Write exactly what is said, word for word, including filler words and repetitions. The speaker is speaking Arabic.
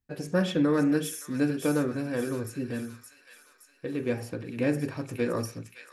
ما تسمعش ان هو الناس الناس بتوعنا بدأوا يعملوا غسيل دم؟ ايه اللي بيحصل؟ الجهاز بيتحط فين اصلا؟